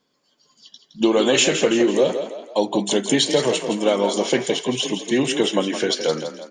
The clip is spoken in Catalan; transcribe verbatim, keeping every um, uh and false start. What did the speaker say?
Durant eixe període, el contractista respondrà dels defectes constructius que es manifesten.